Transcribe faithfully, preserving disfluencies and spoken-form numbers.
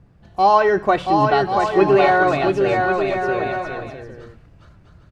All your questions all about your the Squiggly Arrow answered.